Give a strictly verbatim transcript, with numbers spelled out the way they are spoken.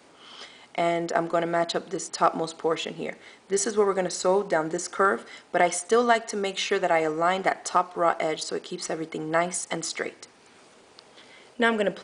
and I'm going to match up this topmost portion here. This is where we're going to sew down this curve, but I still like to make sure that I align that top raw edge so it keeps everything nice and straight. Now I'm going to